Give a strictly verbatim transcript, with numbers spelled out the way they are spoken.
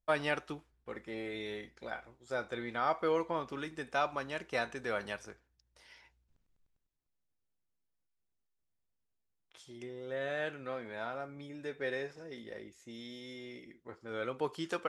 bañar tú, porque, claro, o sea, terminaba peor cuando tú le intentabas bañar que antes de bañarse. Claro, no, y me daba la mil de pereza y ahí sí, pues me duele un poquito,